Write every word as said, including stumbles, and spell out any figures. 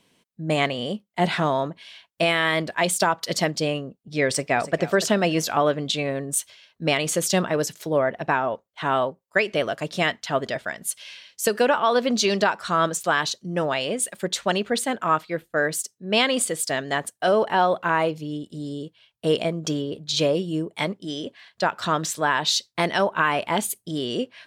Manny at home. And I stopped attempting years ago. Years but ago. the first time I used Olive and June's Manny system, I was floored about how great they look. I can't tell the difference. So go to oliveandjune.com slash noise for twenty percent off your first Manny system. That's O L I V E A N D J U N E dot com slash N O I S E